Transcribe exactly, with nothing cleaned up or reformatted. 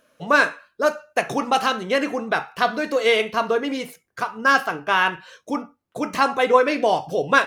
ผมอะแล้วแต่คุณมาทำอย่างเงี้ยที่คุณแบบทำด้วยตัวเองทำโดยไม่มีอำนาจสั่งการคุณคุณทำไปโดยไม่บอกผมอะ